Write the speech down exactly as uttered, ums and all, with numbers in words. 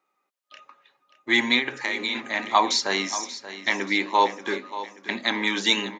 We made fagging an outsize, and we hoped an amusing